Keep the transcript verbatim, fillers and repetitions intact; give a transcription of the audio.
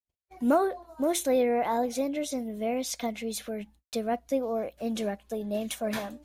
Most later Alexanders in various countries were directly or indirectly named for him.